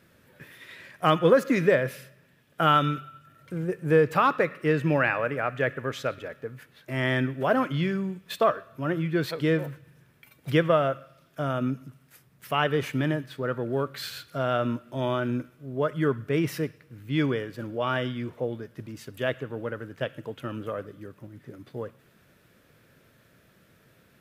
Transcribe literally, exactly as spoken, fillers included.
Um, well, let's do this. Um, the, the topic is morality, objective or subjective. And why don't you start? Why don't you just oh, give, cool. give a um, five-ish minutes, whatever works, um, on what your basic view is and why you hold it to be subjective or whatever the technical terms are that you're going to employ.